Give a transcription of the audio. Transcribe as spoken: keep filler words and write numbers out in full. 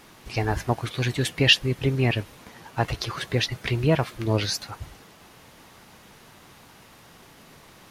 Для нас могут служить успешные примеры, а таких успешных примеров — множество.